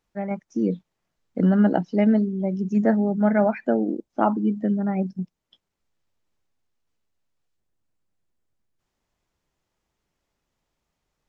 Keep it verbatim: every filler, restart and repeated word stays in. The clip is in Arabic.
عليها كتير. انما الافلام الجديده هو مره واحده وصعب جدا ان انا اعيدها.